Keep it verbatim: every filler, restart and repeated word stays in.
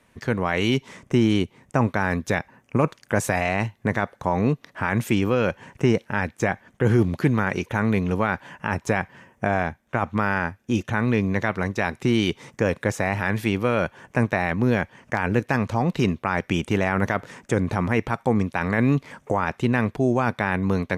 เคลื่อนไหวที่ต้องการจะลดกระแสนะครับของหานฟีเวอร์ที่อาจจะกระหึ่มขึ้นมาอีกครั้งหนึ่งหรือว่าอาจจะเอ่อกลับมาอีกครั้งหนึ่งนะครับหลังจากที่เกิดกระแสหานฟีเวอร์ตั้งแต่เมื่อการเลือกตั้งท้องถิ่นปลายปีที่แล้วนะครับจนทำให้พรรคก๊กมินตั๋งนั้นกวาดที่นั่งผู้ว่าการเมืองต่